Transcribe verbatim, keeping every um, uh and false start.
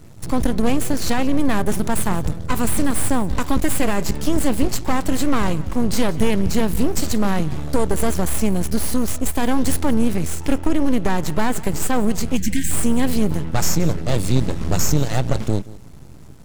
contra doenças já eliminadas no passado. A vacinação acontecerá de quinze a vinte e quatro de maio, com o dia D no dia vinte de maio. Todas as vacinas do SUS estarão disponíveis. Procure uma unidade básica de saúde e diga sim à vida. Vacina é vida. Vacina é para tudo.